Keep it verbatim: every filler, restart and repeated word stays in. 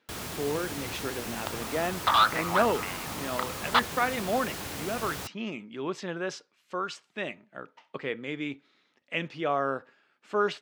forward to make sure it doesn't happen again. And no, you know, every Friday morning, you have a routine. You listen to this first thing, or okay, maybe N P R first